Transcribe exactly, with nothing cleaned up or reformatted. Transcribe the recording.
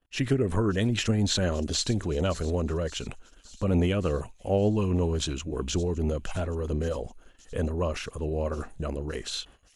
She could have heard any strange sound distinctly enough in one direction, but in the other, all low noises were absorbed in the patter of the mill and the rush of the water down the race.